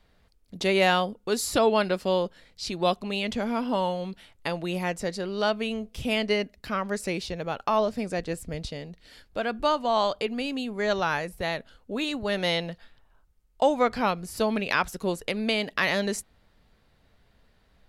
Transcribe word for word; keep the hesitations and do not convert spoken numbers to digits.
J L was so wonderful. She welcomed me into her home, and we had such a loving, candid conversation about all the things I just mentioned. But above all, it made me realize that we women overcome so many obstacles, and men, I understand.